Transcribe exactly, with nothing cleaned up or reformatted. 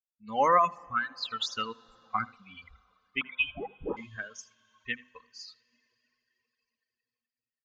Nora finds herself ugly because she has pimples.